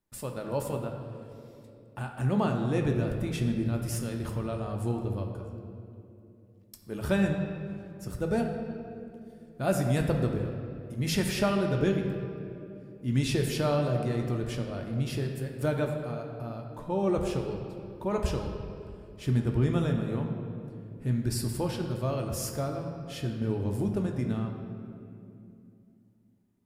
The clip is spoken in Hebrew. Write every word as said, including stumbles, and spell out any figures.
הפרדה, לא הפרדה. אני לא מעלה בדעתי שמדינת ישראל יכולה לעבור דבר כזה. ולכן צריך לדבר. ואז עם מי אתה מדבר? עם מי שאפשר לדבר איתו. עם מי שאפשר להגיע איתו לפשרה. עם מי ש... ואגב, כל הפשרות, כל הפשרות שמדברים עליהם היום, הם בסופו של דבר על הסקאלה של מעורבות המדינה